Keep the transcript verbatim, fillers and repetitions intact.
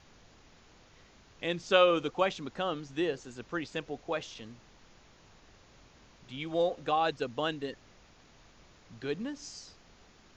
And so the question becomes this, is a pretty simple question. Do you want God's abundant goodness?